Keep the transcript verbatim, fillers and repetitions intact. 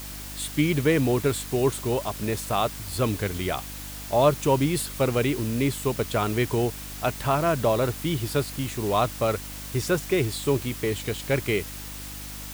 speedway motorsports को अपने साथ जम कर लिया और चौबीस फरवरी उन्नीस सौ पचानवे को अठारह डॉलर फी हिस्स की शुरुआत पर हिस्स के हिस्सों की पेशकश करके